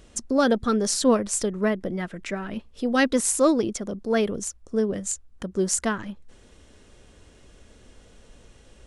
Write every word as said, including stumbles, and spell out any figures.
His blood upon the sword stood red but never dry. He wiped it slowly till the blade was blue as the blue sky.